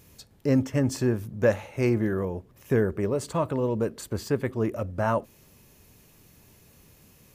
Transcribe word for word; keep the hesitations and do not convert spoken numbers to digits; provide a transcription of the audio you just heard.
intensive behavioral therapy. Let's talk a little bit specifically about